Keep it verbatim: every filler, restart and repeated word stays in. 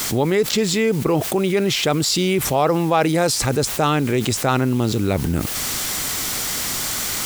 وۄمید چھِ زِ برونٛہہ کُن یِن شمسی فارم واریاہس حدس تانۍ ریگِستانن منٛز لبنہٕ